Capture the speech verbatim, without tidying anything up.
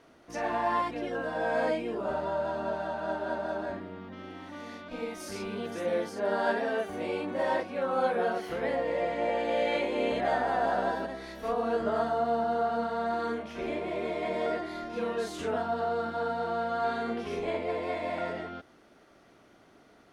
Spectacular you are. It seems there's not a thing that you're afraid of. For long, kid, you're strong, kid.